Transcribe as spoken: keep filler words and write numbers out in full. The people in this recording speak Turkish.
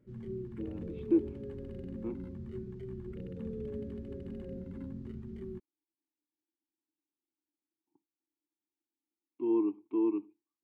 İşte. Hı? Doğru, doğru.